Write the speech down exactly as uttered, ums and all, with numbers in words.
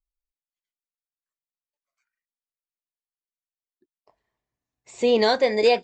Sí, ¿no? Tendría